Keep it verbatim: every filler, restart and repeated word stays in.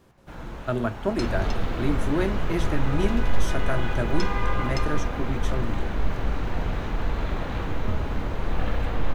En l'actualitat, l'influent és de mil setanta-vuit metres cúbics al dia.